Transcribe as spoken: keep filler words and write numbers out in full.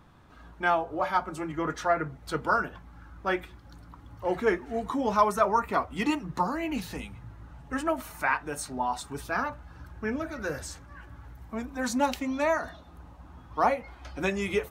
Now, what happens when you go to try to, to burn it? Like, okay, well, cool, how was that workout? You didn't burn anything. There's no fat that's lost with that. I mean, look at this. I mean, there's nothing there, right? And then you get